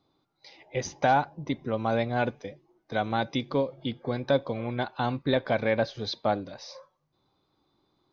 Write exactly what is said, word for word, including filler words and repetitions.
Está diplomada en arte dramático y cuenta con una amplia carrera a sus espaldas.